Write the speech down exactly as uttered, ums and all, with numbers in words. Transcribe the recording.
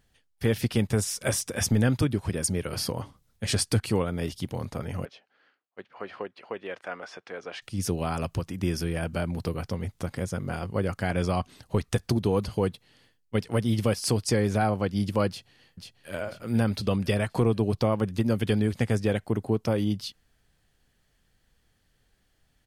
férfiként ez, ezt, ezt mi nem tudjuk, hogy ez miről szól. És ez tök jó lenne így kibontani, hogy hogy, hogy, hogy, hogy értelmezhető ez a skizó állapot, idézőjelben mutogatom itt a kezemmel, vagy akár ez a, hogy te tudod, hogy vagy, vagy így vagy szocializálva, vagy így vagy nem tudom, gyerekkorod óta, vagy, vagy a nőknek ez gyerekkoruk óta így